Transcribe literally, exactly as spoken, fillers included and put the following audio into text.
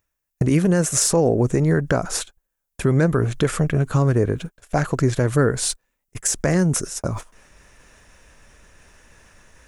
And even as the soul within your dust, through members different and accommodated, faculties diverse, expands itself,